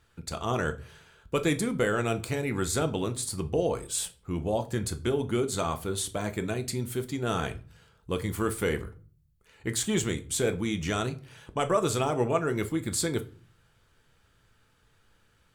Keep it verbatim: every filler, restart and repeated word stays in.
to honor, but they do bear an uncanny resemblance to the boys who walked into Bill Good's office back in nineteen fifty-nine looking for a favor. "Excuse me," said Wee Johnny. "My brothers and I were wondering if we could sing a